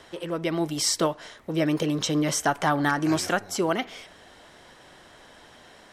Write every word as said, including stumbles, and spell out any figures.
E lo abbiamo visto, ovviamente l'incendio è stata una dimostrazione.